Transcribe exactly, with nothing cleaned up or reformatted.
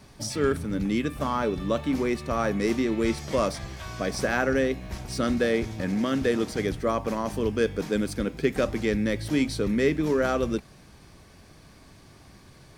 surf in the knee to thigh with Lucky Waist High, maybe a Waist Plus. By Saturday, Sunday, and Monday, looks like it's dropping off a little bit, but then it's going to pick up again next week. So maybe we're out of the